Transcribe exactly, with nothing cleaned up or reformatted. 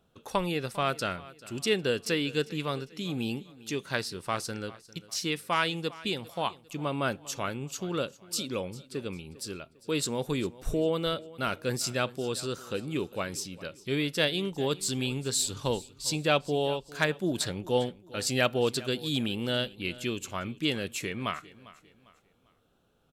矿业的发展，逐渐的这一个地方的地名就开始发生了一些发音的变化，就慢慢传出了基隆这个名字了。为什么会有坡呢？那跟新加坡是很有关系的。由于在英国殖民的时候，新加坡开埠成功，而新加坡这个译名呢，也就传遍了全马。